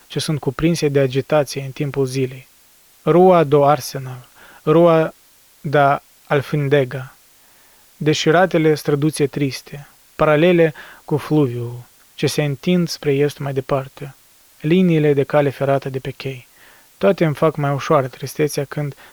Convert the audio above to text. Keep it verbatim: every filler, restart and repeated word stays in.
ce sunt cuprinse de agitație în timpul zilei. Rua do Arsenal, Rua da Alfindega, deșiratele străduțe triste, paralele cu fluviul, ce se întind spre est mai departe, liniile de cale ferată de pe chei. Toate îmi fac mai ușoară tristețea când